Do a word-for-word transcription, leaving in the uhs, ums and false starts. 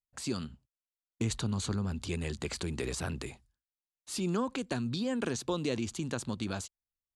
acción. Esto no solo mantiene el texto interesante, sino que también responde a distintas motivaciones